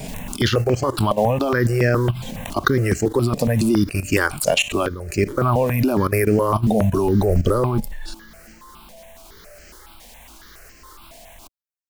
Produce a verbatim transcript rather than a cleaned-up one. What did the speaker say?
és abból hatvan oldal egy ilyen, a könnyű fokozaton egy végigjátszás tulajdonképpen, ahol így le van írva gombról gombra, hogy